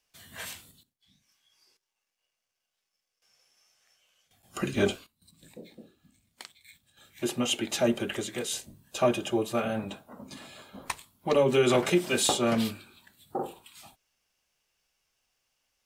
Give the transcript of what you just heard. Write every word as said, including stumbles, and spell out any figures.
Pretty good. This must be tapered because it gets tighter towards that end. What I'll do is I'll keep this um,